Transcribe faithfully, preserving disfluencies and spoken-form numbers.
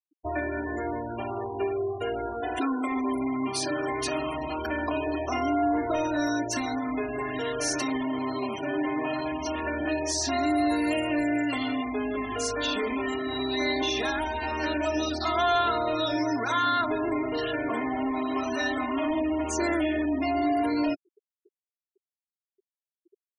The roads are dark all over town, still the light exists, shooting shadows all around. Oh, they're haunting me.